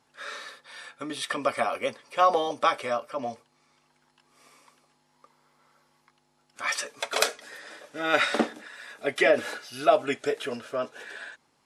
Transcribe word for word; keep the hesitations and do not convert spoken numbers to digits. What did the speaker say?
Let me just come back out again. Come on, back out, come on. That's it, got it. Uh, again, lovely picture on the front.